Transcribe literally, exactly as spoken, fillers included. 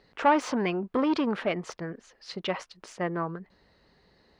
Try something bleeding, for instance, suggested Sir Norman.